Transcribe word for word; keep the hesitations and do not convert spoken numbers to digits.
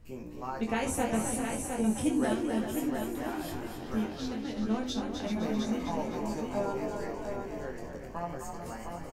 begeistert, dass den Kindern, die in Deutschland